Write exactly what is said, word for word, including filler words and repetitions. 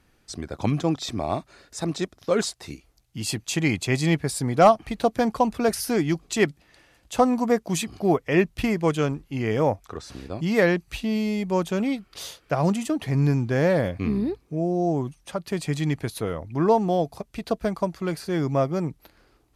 검정 치마 삼 집 Thirsty. 이십칠 위 재진입했습니다. 피터팬 컴플렉스 육 집 천구백구십구 엘피 버전이에요. 그렇습니다. 이 엘피 버전이 나온 지 좀 됐는데 음. 오 차트에 재진입했어요. 물론 뭐 피터팬 컴플렉스의 음악은